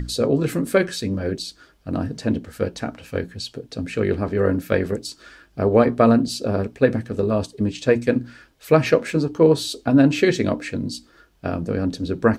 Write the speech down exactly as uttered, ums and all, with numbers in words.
So all the different focusing modes, and I tend to prefer tap to focus, but I'm sure you'll have your own favourites. Uh, white balance, uh, playback of the last image taken, flash options of course, and then shooting options. Um, in terms of